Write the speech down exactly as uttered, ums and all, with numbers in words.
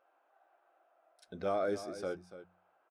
Da Eis ist halt